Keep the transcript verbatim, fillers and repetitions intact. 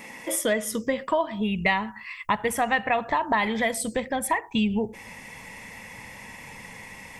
A pessoa é super corrida, a pessoa vai para o trabalho, já é super cansativo.